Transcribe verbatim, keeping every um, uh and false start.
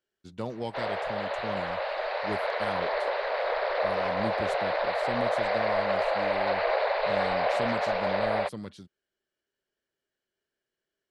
is don't walk out of twenty twenty without uh, new perspective. So much has gone on this year, and so much has been learned, so much has